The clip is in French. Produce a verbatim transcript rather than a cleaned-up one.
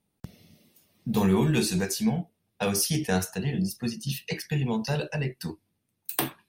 Dans le hall de ce bâtiment a aussi été installé le dispositif expérimental Alecto.